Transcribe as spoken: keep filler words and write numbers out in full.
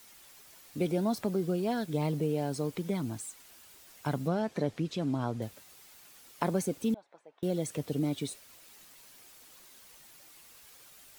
Bet dienos pabaigoje gelbėja zolpidemas, arba trapyčia Malbek, arba septynios pasakėlės keturmečius